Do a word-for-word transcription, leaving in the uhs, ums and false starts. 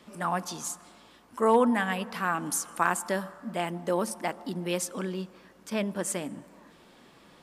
technologies grow nine times faster than those that invest only ten percent.